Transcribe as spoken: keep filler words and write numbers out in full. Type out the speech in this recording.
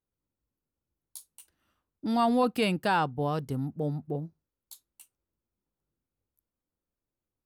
Nwa nwoke nke abụọ dị mkpụmkpụ.